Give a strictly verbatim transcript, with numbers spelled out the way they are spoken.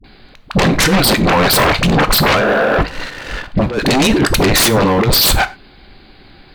Interesting noise, looks like. But in either case, you'll notice